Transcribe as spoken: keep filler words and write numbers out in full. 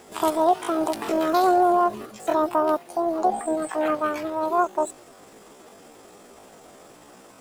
Kagari tandukanye harimo kiraga bati muri kunyagana abantu bari bakoze